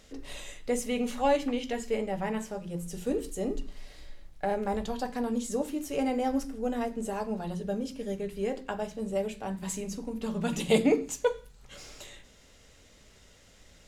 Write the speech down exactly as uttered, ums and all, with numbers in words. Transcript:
Deswegen freue ich mich, dass wir in der Weihnachtsfolge jetzt zu fünft sind. Meine Tochter kann noch nicht so viel zu ihren Ernährungsgewohnheiten sagen, weil das über mich geregelt wird, aber ich bin sehr gespannt, was sie in Zukunft darüber denkt.